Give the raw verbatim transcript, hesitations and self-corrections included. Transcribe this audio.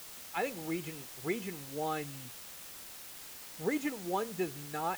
I think Region Region One. Region One does not